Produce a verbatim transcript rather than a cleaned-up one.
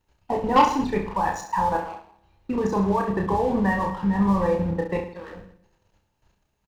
At Nelson's request, however, he was awarded the gold medal commemorating the victory.